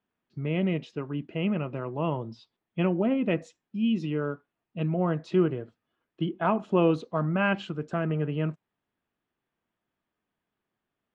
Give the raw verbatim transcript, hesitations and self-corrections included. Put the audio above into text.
manage the repayment of their loans in a way that's easier and more intuitive. The outflows are matched to the timing of the inflows.